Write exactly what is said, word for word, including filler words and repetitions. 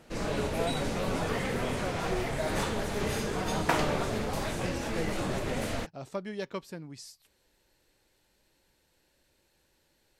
Uh, Fabio Jakobsen with